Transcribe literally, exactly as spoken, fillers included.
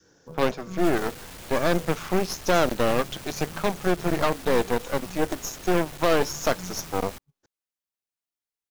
point of view, the M P three standard is a completely outdated and yet it's still very successful.